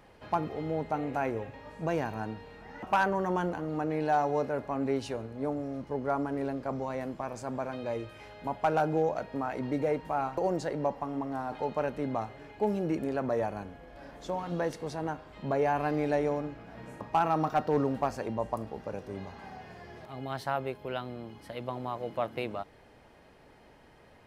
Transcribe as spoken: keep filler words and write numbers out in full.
Pag umutang tayo, bayaran. Paano naman ang Manila Water Foundation, yung programa nilang kabuhayan para sa barangay, mapalago at maibigay pa doon sa iba pang mga kooperatiba kung hindi nila bayaran? So, ang advice ko sana, bayaran nila yon para makatulong pa sa iba pang kooperatiba. Ang masabi ko lang sa ibang mga kooperatiba,